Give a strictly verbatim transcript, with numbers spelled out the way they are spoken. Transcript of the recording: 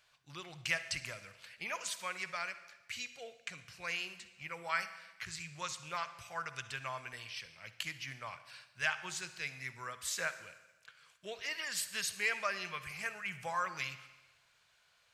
little get-together. And you know what's funny about it? People complained, you know why? Because he was not part of a denomination. I kid you not. That was the thing they were upset with. Well, it is this man by the name of Henry Varley